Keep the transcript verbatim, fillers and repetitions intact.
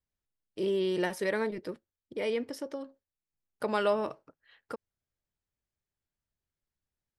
y la subieron a YouTube. Y ahí empezó todo. Como los,